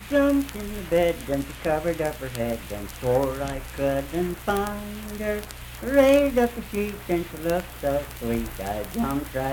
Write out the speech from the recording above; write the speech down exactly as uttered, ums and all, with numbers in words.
Jumped in the bed and she covered up her head and swore I couldn't find her. Raised up the sheets and she looked so sweet, I jumped right